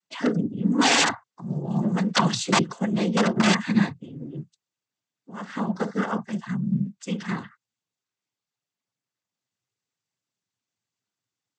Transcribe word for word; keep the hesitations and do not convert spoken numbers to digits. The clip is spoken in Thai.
ต่อชีวิตคนได้เยอะมากขนาดนี้ว่าเขาก็คือเอาไปทำจริงค่ะ